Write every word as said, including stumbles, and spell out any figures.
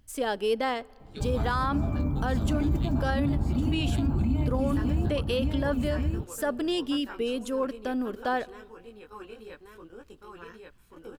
स्या गेदा ऐ जे राम, अर्जुन, कर्ण, भीष्म, द्रोण ते एकलव्य सभनें गी बेजोड़ धनुर्धर